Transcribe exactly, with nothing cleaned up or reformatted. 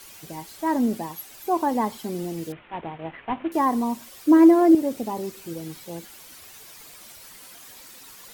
گشت در می‌بست. زغال در شومینه می‌ریخت و در رغبت گرما ملالی رو که بر او چیره می‌شد